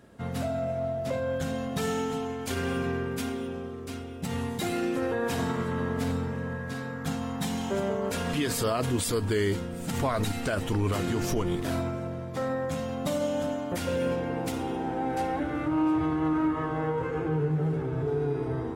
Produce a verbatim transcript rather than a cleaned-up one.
Piesă adusă de Fan Teatru Radiofonic.